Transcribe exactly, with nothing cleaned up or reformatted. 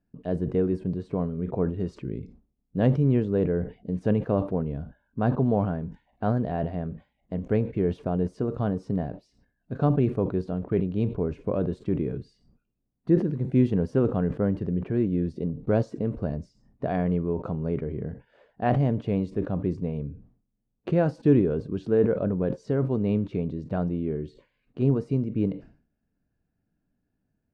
as the deadliest winter storm in recorded history. Nineteen years later, in sunny California, Michael Morhaime, Alan Adham, and Frank Pierce founded Silicon and Synapse, a company focused on creating game ports for other studios. Due to the confusion of silicon referring to the material used in breast implants, the irony will come later here, Adham changed the company's name. Chaos Studios, which later underwent several name changes down the years, gained what seemed to be an